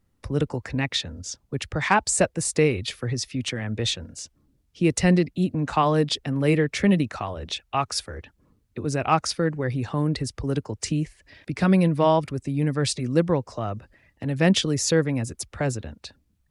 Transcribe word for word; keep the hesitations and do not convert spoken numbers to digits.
political connections, which perhaps set the stage for his future ambitions. He attended Eton College and later Trinity College, Oxford. It was at Oxford where he honed his political teeth, becoming involved with the University Liberal Club and eventually serving as its president.